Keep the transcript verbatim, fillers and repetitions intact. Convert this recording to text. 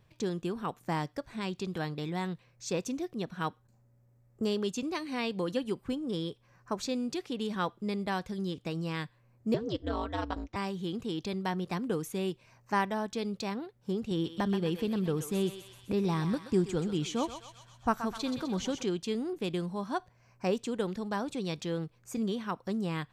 trường tiểu học và cấp hai trên toàn Đài Loan sẽ chính thức nhập học. Ngày mười chín tháng hai, Bộ Giáo dục khuyến nghị học sinh trước khi đi học nên đo thân nhiệt tại nhà. Nếu nhiệt độ đo bằng tay hiển thị trên ba mươi tám độ C và đo trên trán hiển thị ba mươi bảy phẩy năm độ C, đây là mức tiêu chuẩn bị sốt. Hoặc học sinh có một số triệu chứng về đường hô hấp, hãy chủ động thông báo cho nhà trường xin nghỉ học ở nhà